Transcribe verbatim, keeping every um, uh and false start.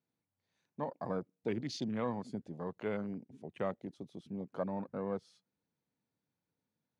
No, ale tehdy si měl vlastně ty velké foťáky, co, co jsi měl Canon E O S